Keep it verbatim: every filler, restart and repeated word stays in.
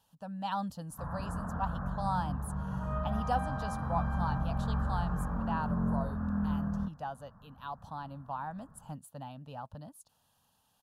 the mountains, the reasons why he climbs. And he doesn't just rock climb, he actually climbs without a rope, and he does it in alpine environments, hence the name, The Alpinist.